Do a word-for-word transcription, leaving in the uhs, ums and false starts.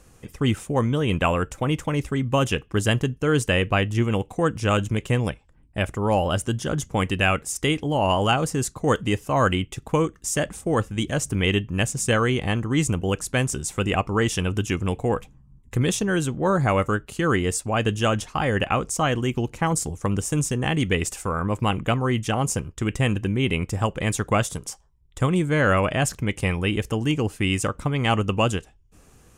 three point four million dollars twenty twenty-three budget presented Thursday by juvenile court judge McKinley. After all, as the judge pointed out, state law allows his court the authority to, quote, set forth the estimated necessary and reasonable expenses for the operation of the juvenile court. Commissioners were, however, curious why the judge hired outside legal counsel from the Cincinnati-based firm of Montgomery Johnson to attend the meeting to help answer questions. Tony Vero asked McKinley if the legal fees are coming out of the budget.